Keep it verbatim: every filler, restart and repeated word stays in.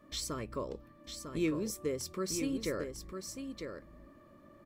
cycle. cycle. Use this procedure. Use this procedure.